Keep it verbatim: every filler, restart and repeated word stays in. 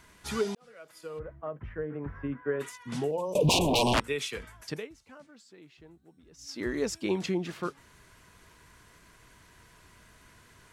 to another episode of Trading Secrets, More Than Money Edition. Today's conversation will be a serious game changer for